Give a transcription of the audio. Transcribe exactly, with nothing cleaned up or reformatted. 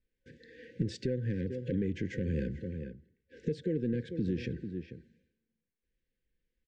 and still have a major triad. Let's go to the next position.